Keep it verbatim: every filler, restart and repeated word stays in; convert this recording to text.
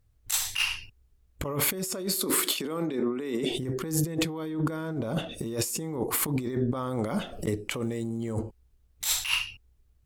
Profesa Yusuf Kironde Lule ye Pulezidenti wa Uganda eyasinga okufugira ebbanga ettono ennyo.